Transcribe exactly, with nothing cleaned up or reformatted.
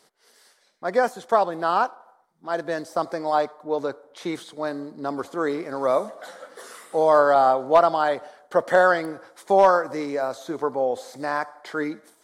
My guess is probably not. Might have been something like, will the Chiefs win number three in a row? Or uh, what am I preparing for the uh, Super Bowl snack, treat,